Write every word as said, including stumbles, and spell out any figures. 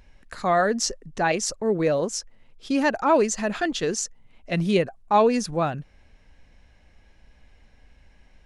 Cards, dice, or wheels, he had always had hunches, and he had always won.